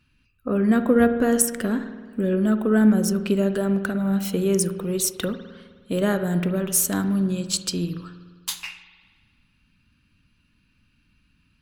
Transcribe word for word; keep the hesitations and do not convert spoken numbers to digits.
Olunaku lwa Paasika lwe lunaku lw'amazuukira ga Mukama waffe Yezu Kristo era abantu balussaamu nnyo ekitiibwa.